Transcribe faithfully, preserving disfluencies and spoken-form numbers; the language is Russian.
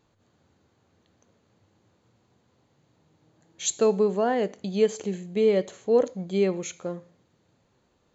что бывает если в beat форт девушка